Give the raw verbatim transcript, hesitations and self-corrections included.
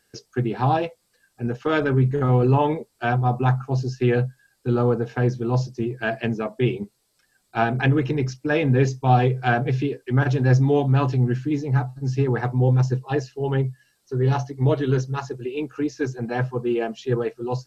is pretty high. And the further we go along um, our black crosses here, the lower the phase velocity uh, ends up being. Um, and we can explain this by, um, if you imagine there's more melting refreezing happens here, we have more massive ice forming. So the elastic modulus massively increases, and therefore the um, shear wave velocity